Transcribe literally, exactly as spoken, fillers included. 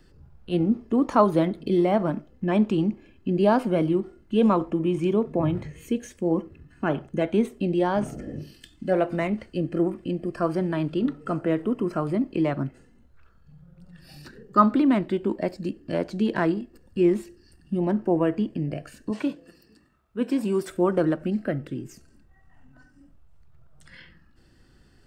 In two thousand eleven nineteen, India's value came out to be zero point six four five. That is, India's development improved in two thousand nineteen compared to two thousand eleven. Complementary to H D I is Human Poverty Index, okay, which is used for developing countries.